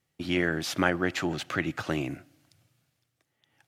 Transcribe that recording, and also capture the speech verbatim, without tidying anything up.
years, my ritual was pretty clean.